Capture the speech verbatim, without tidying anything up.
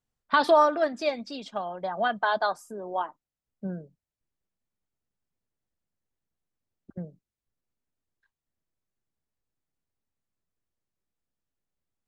他说论件计酬两万八到四万。嗯嗯